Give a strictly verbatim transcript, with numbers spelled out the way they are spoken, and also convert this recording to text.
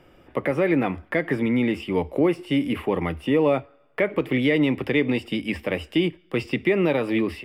Показали нам, как изменились его кости и форма тела, как под влиянием потребностей и страстей постепенно развился